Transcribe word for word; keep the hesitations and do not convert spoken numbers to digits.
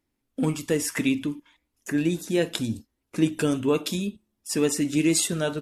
onde está escrito clique aqui. Clicando aqui, você vai ser direcionado